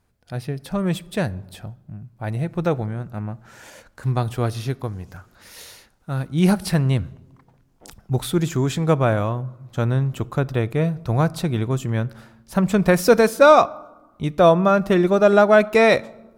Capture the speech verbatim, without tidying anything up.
사실 처음에 쉽지 않죠. 음, 많이 해보다 보면 아마 금방 좋아지실 겁니다. 아, 이학찬님, 목소리 좋으신가 봐요. 저는 조카들에게 동화책 읽어주면 삼촌 됐어 됐어! 이따 엄마한테 읽어달라고 할게!